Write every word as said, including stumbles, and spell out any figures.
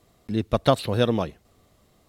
Les patates sont hermées.